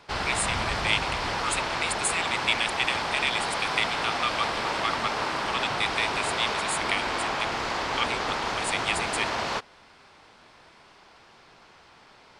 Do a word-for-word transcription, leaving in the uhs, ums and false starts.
Aggressiivinen meininki, kun prosentti niistä selvittiin näistä edellisistä, ettei mitään tapahtunut varmaan. Odotettiin, ettei tässä viimeisessä käynyt sitten vahinko tulee sen ja sit se